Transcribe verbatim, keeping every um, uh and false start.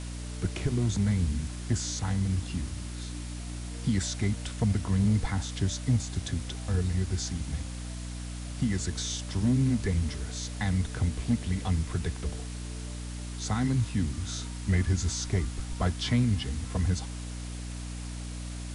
The killer's name is Simon Hughes. He escaped from the Green Pastures Institute earlier this evening. He is extremely dangerous and completely unpredictable. Simon Hughes made his escape by changing from his